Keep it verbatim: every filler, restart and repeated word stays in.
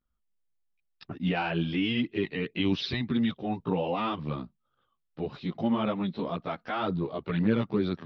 E ali é, é, eu sempre me controlava, porque como eu era muito atacado, a primeira coisa que